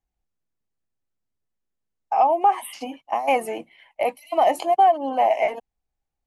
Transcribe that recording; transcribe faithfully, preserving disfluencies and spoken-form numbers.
او محشي عادي. آه، كده ناقص لنا